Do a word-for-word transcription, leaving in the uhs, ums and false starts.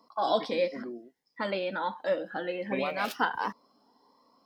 อ๋อโอเคทะเลเนาะเออทะเลทะเลหน้าผา